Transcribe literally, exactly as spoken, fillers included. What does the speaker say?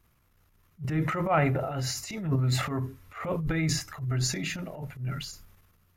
They provide a stimulus for prop-based conversation openers.